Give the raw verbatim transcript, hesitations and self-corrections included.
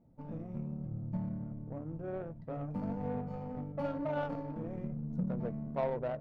Wonder if I sometimes I follow that.